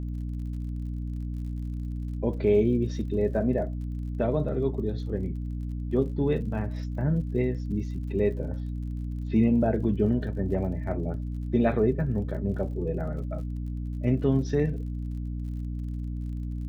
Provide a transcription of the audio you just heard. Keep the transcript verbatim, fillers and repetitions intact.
Ok, bicicleta. Mira, te voy a contar algo curioso sobre mí. Yo tuve bastantes bicicletas. Sin embargo, yo nunca aprendí a manejarlas. Sin las rueditas nunca, nunca pude, la verdad. Entonces,